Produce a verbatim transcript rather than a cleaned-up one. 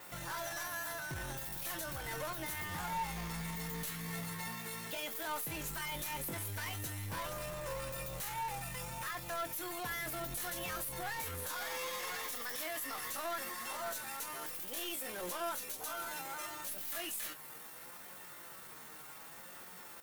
all alone, come on when I roll now. Game floor seats right next to spike. I throw two lines on twenty ounce squares. My lyrics my corner, knees in the water, the freaks.